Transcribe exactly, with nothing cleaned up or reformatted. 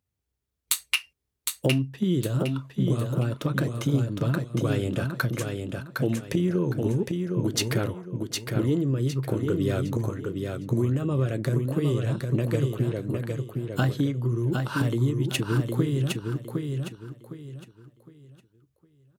Omupiira gwakwatwa akatimba gwayenda kukacwa. Omupiira ogwo gukikaro guri enyuma y'ebikondo bya gwo gwine amabara garikwera n'agarikwiragura. Ahaiguru hariyo ebicu birikwera.